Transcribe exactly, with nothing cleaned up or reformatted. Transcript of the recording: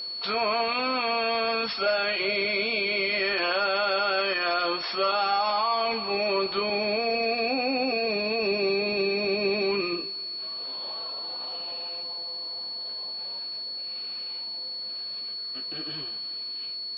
فإياي فاعبدون.